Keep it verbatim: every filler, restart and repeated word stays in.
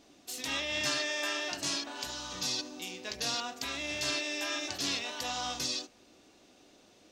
Свет, и тогда ответь мне как.